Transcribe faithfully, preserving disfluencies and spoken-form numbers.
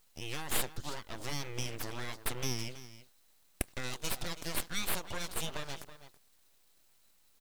Your support of them means a lot to me. Uh, this, this also brought to you by my